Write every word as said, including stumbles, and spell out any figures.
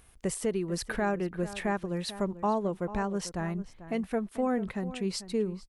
The city was crowded with travelers from all over Palestine and from foreign countries too.